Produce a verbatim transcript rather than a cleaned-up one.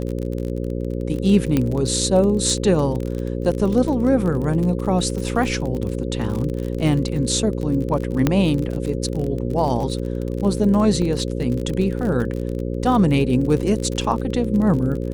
The evening was so still that the little river running across the threshold of the town and encircling what remained of its old walls was the noisiest thing to be heard, dominating with its talkative murmur